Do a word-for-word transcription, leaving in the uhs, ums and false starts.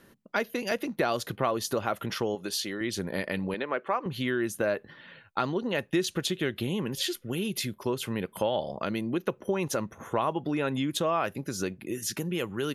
I think I think Dallas could probably still have control of this series and and win it. My problem here is that I'm looking at this particular game, and it's just way too close for me to call. I mean, with the points, I'm probably on Utah. I think this is a it's going to be a really